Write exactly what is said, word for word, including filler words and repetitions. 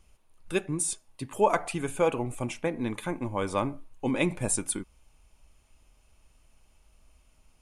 Drittens, die proaktive Förderung von Spenden in Krankenhäusern, um Engpässe zu